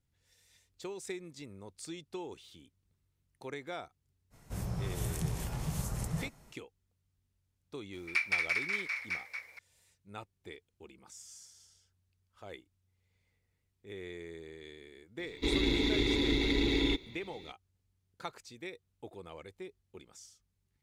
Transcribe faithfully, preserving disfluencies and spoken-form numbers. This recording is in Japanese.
朝鮮人の追悼碑、これが、えー、撤去という流れに今なっております。はい、えー、でそれに対してデモが各地で行われております。